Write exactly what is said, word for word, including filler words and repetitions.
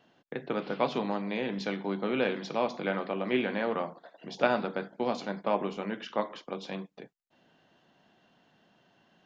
Ettevõtte kasum on nii eelmisel kui ka üle-eelmisel aastal jäänud alla miljoni euro, mis tähendab, et puhasrentaablus on üks kuni kaks protsenti.